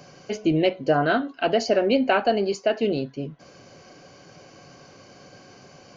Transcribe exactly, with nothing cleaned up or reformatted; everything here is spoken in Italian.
Kirsty McDonough ad essere ambientata negli Stati Uniti.